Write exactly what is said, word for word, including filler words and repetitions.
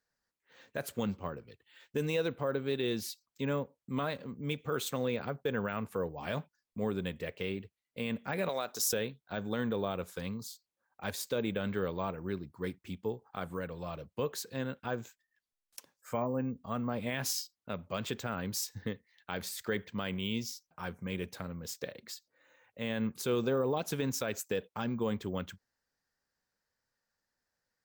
That's one part of it. Then the other part of it is, you know, my, me personally, I've been around for a while, more than a decade, and I got a lot to say. I've learned a lot of things. I've studied under a lot of really great people. I've read a lot of books, and I've fallen on my ass a bunch of times. I've scraped my knees. I've made a ton of mistakes. And so there are lots of insights that I'm going to want to